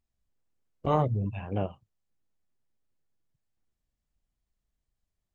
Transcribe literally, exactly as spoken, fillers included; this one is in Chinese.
嗯，明白了。